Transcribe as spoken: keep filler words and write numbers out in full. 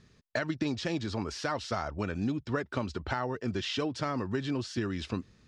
Everything changes on the South Side when a new threat comes to power in the Showtime original series from